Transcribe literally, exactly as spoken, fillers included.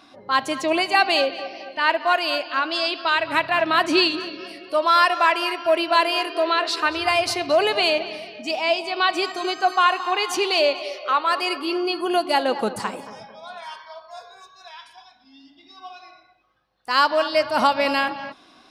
পাঁচে চলে যাবে। তারপরে আমি এই পারঘাটার মাঝি, তোমার বাড়ির পরিবারের তোমার স্বামীরা এসে বলবে যে এই যে মাঝি তুমি তো পার করেছিলে, আমাদের গিন্নিগুলো গেল কোথায়? তা বললে তো হবে না।